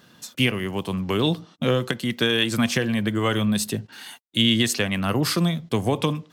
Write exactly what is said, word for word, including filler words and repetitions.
Первый вот он был, э, какие-то изначальные договоренности. И если они нарушены, то вот он